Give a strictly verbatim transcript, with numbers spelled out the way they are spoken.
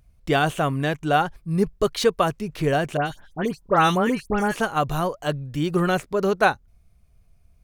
त्या सामन्यातला निःपक्षपाती खेळाचा आणि प्रामाणिकपणाचा अभाव अगदी घृणास्पद होता.